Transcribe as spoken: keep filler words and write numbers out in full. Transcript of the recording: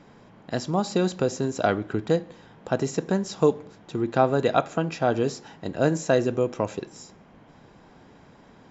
as more salespersons are recruited, participants hope to recover their upfront charges and earn sizeable profits